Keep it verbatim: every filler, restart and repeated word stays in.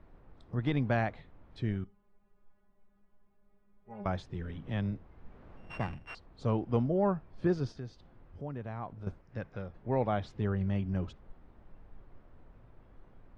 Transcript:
we're getting back to world-size theory and science. So the more physicists pointed out the, that the world ice theory made no sense,